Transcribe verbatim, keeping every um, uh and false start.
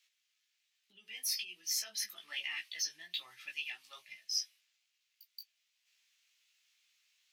Lubinski would subsequently act as a mentor for the young Lopez.